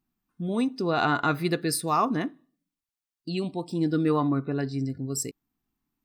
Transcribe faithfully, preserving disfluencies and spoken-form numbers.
muito a, a vida pessoal, né? E um pouquinho do meu amor pela Disney com vocês.